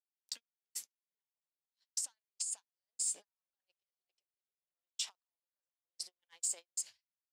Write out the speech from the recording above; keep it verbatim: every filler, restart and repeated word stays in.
Silence. Now I'm gonna get like a bit, you know, chuckle because I always do when I say this.